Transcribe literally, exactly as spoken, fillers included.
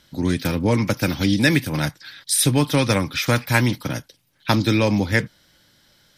گروه طالبان به تنهایی نمیتواند ثبات را در آن کشور تامین کند. حمدالله محب